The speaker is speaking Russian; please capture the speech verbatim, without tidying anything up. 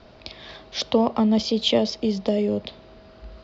что она сейчас издает